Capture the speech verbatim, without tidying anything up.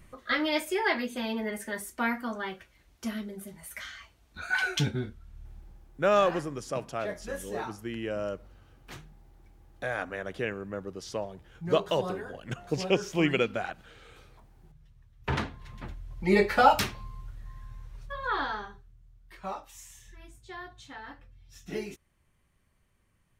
I'm going to seal everything, and then it's going to sparkle like diamonds in the sky. No, it wasn't the self-titled single. It was the, uh... Ah, man, I can't even remember the song. No the clutter. Other one. We'll clutter just leave free. It at that. Need a cup? Ah. Cups? Nice job, Chuck. Stay